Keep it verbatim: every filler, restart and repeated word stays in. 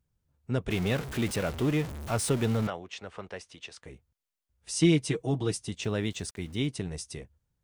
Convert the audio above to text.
Например, к литературе, особенно научно-фантастической. Все эти области человеческой деятельности